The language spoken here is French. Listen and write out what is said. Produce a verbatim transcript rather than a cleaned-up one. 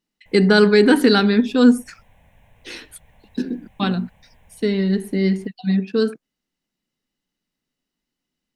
Et dans le Baïda, c'est la même chose. Voilà. C'est, c'est, c'est la même chose.